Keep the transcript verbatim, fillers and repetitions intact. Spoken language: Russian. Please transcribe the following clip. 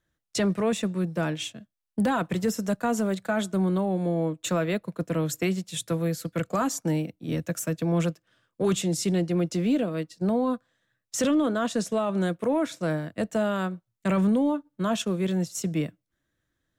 тем проще будет дальше. Да, придется доказывать каждому новому человеку, которого вы встретите, что вы суперклассный, и это, кстати, может очень сильно демотивировать, но все равно наше славное прошлое — это равно наша уверенность в себе.